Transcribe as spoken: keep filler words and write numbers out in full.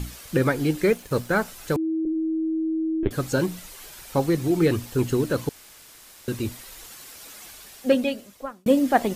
đẩy mạnh liên kết hợp tác trong hấp dẫn. Phóng viên Vũ Miền thường trú tại khu Bình Định, Quảng Ninh và thành